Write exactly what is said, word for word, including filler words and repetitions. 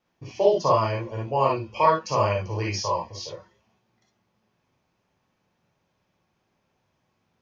full-time and one part-time police officer.